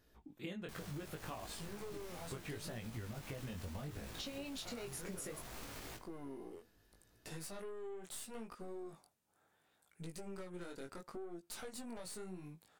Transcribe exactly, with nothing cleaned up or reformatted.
In the with the cost, what you're saying, you're not getting into my bed. Change takes consistency. 그 대사를 치는 그 리듬감이라 해야 될까? 그 찰진 맛은